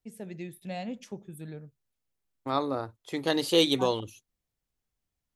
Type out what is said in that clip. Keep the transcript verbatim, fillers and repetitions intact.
Kısa bir de üstüne yani çok üzülürüm. Valla. Çünkü hani şey gibi olmuş.